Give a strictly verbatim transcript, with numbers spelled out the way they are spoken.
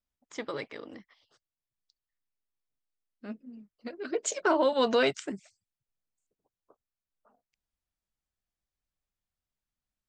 千葉だけどね。うん。千葉ほぼドイツ。